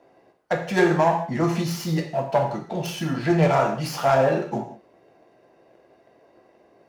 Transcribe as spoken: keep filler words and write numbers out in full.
Actuellement, il officie en tant que consul général d'Israël au